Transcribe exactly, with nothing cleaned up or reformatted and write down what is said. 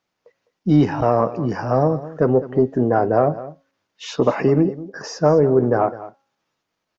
Iha, iha, tamuqint n nneɛneɛ, ccḍeḥ-im ass-a iwenneɛ.